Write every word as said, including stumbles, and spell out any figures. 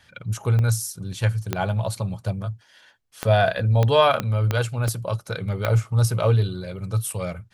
مش كل الناس اللي شافت العلامة أصلا مهتمة. فالموضوع ما بيبقاش مناسب أكتر، ما بيبقاش مناسب قوي للبراندات الصغيرة.